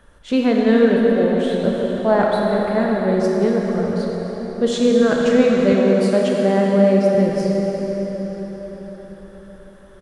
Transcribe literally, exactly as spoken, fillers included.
She had known, of course, of the collapse of her cattle raising enterprise, but she had not dreamed they were in such a bad way as this.